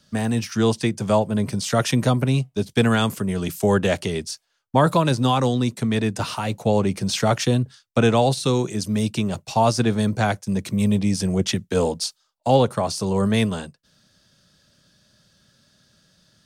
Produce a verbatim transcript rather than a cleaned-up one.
managed real estate development and construction company that's been around for nearly four decades. Marcon is not only committed to high-quality construction, but it also is making a positive impact in the communities in which it builds, all across the Lower Mainland.